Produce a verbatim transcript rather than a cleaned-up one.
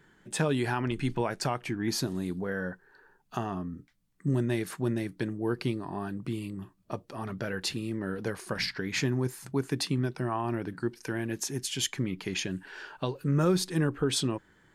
tell you how many people I talked to recently where um, when they've when they've been working on being a, on a better team, or their frustration with with the team that they're on or the group that they're in, it's it's just communication. Uh, most interpersonal